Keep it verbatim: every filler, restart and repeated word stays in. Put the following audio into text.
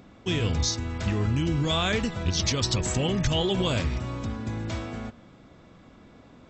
Wheels. Your new ride is just a phone call away.